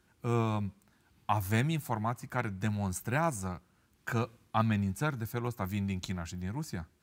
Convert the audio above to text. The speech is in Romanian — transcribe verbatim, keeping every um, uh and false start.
Avem informații care demonstrează că amenințări de felul ăsta vin din China și din Rusia?